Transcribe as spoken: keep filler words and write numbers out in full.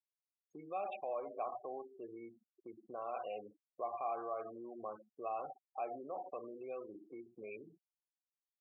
Siva Choi, Dato Sri Krishna and Rahayu Maslan. Are you not familiar with this name?